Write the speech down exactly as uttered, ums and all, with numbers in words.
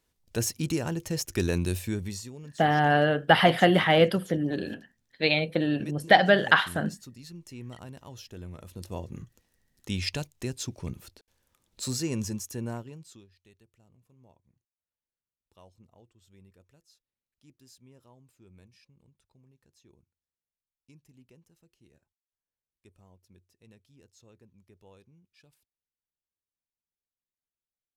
Das ideale Testgelände für Visionen zu gestalten. فده هيخلّي حياته في ال في يعني في Mitten in المستقبل Manhattan أحسن. ist zu diesem Thema eine Ausstellung eröffnet worden. Die Stadt der Zukunft. Zu sehen sind Szenarien zur Städteplanung von morgen. Brauchen Autos weniger Platz? Gibt es mehr Raum für Menschen und Kommunikation. Intelligenter Verkehr, gepaart mit energieerzeugenden Gebäuden, schafft